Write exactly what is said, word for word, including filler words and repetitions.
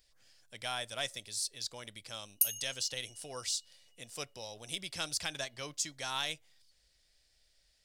a guy that I think is, is going to become a devastating force in football. When he becomes kind of that go-to guy,